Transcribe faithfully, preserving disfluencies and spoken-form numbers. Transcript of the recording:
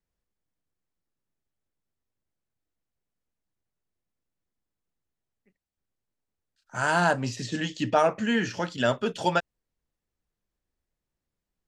Ah, mais c'est celui qui parle plus. Je crois qu'il est un peu traumatisé.